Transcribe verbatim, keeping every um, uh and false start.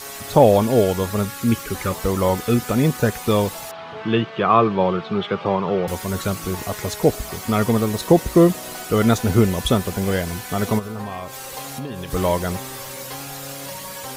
ta en order från ett microcap-bolag utan intäkter lika allvarligt som du ska ta en order från exempelvis Atlas Copco. När det kommer till Atlas Copco, då är det nästan hundra procent att den går igenom. När det kommer till de här minibolagen,